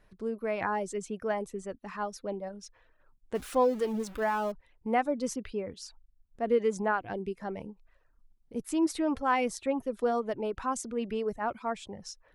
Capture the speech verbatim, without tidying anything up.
blue-gray eyes as he glances at the house windows. That fold in his brow never disappears, but it is not unbecoming. It seems to imply a strength of will that may possibly be without harshness,